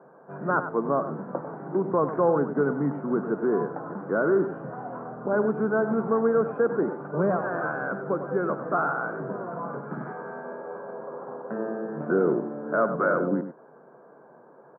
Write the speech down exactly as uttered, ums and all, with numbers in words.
Not for nothing. Luton Tony's gonna meet you with the beer. Garish? Why would you not use Marino shipping? Well... Ah, forget about it. So, how about we...